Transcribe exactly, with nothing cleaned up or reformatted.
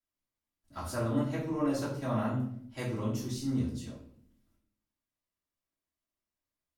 압살롬은 헤브론에서 태어난 헤브론 출신이었죠.